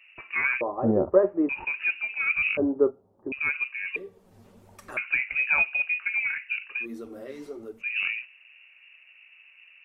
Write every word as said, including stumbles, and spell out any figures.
Yeah. Press the and the Louisa Mays and the